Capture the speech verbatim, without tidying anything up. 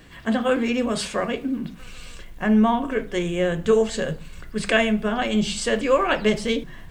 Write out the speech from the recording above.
And I really was frightened. And Margaret, the uh, daughter, was going by and she said, "You all right, Betty?"